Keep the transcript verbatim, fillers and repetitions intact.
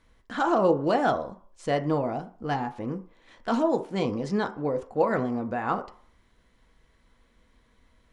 "Oh, well," said Nora, laughing, "the whole thing is not worth quarrelling about."